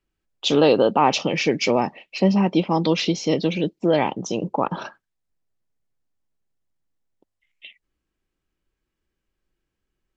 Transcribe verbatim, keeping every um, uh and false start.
之类的大城市之外，剩下地方都是一些就是自然景观。